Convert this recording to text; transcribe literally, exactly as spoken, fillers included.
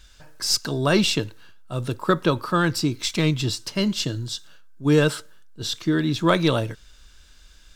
escalation of the cryptocurrency exchange's tensions with the securities regulator.